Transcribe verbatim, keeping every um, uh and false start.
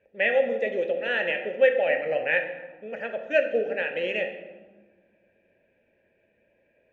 แม้ว่ามึงจะอยู่ตรงหน้าเนี่ยกูไม่ปล่อยมันหรอกนะมึงมาทำกับเพื่อนกูขนาดนี้เนี่ย